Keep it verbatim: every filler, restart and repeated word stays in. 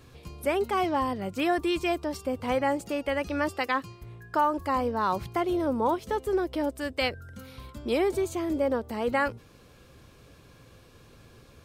前回はラジオ ディージェー として対談していただきましたが、今回はお二人のもう一つの共通点、ミュージシャンでの対談。